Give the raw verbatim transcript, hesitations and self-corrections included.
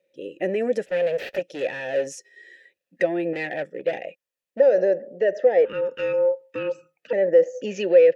And they were defining picky as going there every day. No, the, that's right. There's kind of this easy way of